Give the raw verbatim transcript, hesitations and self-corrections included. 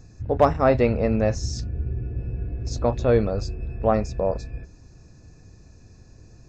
or by hiding in their scotomas, blind spots.